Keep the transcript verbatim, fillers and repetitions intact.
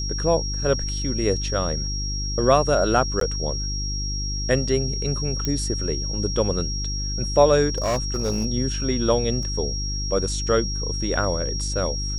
The clock had a peculiar chime, a rather elaborate one, ending inconclusively on the dominant, and followed after an unusually long interval by the stroke of the hour itself.